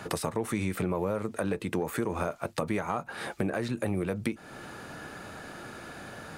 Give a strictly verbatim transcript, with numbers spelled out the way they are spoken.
تصرفه في الموارد التي توفرها الطبيعة من أجل أن يلبي